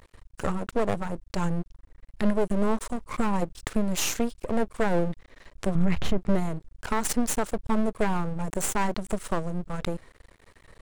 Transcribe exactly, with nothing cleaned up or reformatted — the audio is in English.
God, what have I done? And with an awful cry, between a shriek and a groan, the wretched man cast himself upon the ground by the side of the fallen body.